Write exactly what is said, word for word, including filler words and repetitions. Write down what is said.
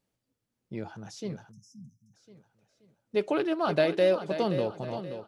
いう話になる。で、これでまあ大体ほとんどこの